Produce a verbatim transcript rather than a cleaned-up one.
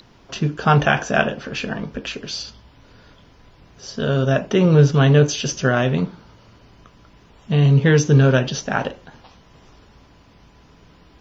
Two contacts added for sharing pictures. So that ding was my notes just arriving. And here's the note I just added.